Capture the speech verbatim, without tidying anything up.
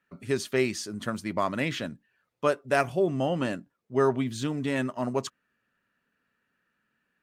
his face in terms of the abomination. But that whole moment where we've zoomed in on what's